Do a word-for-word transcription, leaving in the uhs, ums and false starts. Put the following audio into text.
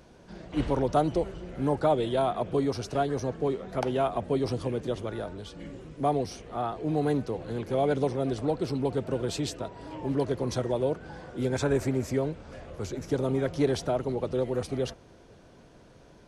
Y por lo tanto no cabe ya apoyos extraños, no apoyo, cabe ya apoyos en geometrías variables. Vamos a un momento en el que va a haber dos grandes bloques, un bloque progresista, un bloque conservador, y en esa definición pues Izquierda Unida quiere estar, Convocatoria por Asturias.